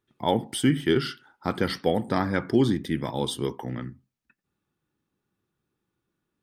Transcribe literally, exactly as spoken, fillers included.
Auch psychisch hat der Sport daher positive Auswirkungen.